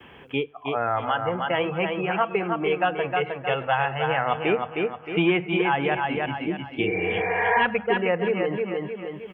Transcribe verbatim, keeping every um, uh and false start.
के माध्यम से आई है कि यहाँ पे मेगा कंटेस्ट चल रहा है, यहाँ पे C S C I R C T C के यहाँ पे क्लियरली